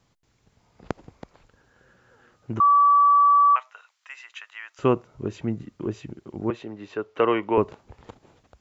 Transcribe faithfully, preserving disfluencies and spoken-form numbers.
марта тысяча девятьсот восемьдесят второй год